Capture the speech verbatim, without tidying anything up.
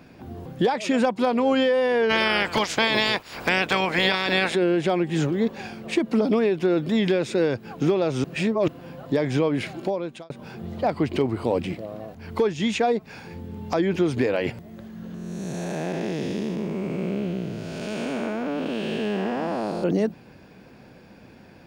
Jak się zaplanuje e, koszenie, e, to owijanie ziarnki żółki, się planuje to ile się zdola zimą, jak zrobisz w porę czas, jakoś to wychodzi. Koś dzisiaj, a jutro zbieraj. Nie?